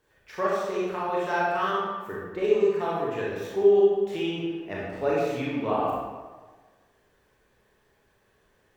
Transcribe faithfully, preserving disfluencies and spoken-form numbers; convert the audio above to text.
Trust State College dot com for daily coverage of the school, team, and place you love.